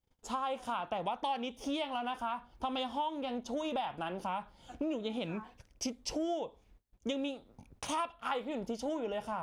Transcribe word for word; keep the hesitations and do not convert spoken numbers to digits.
ใช่ค่ะแต่ว่าตอนนี้เที่ยงแล้วนะคะทำไมห้องยังชุยแบบนั้นคะหนูยังเห็นทิชชู่ยังมีคราบไอขึ้นทิชชู่อยู่เลยค่ะ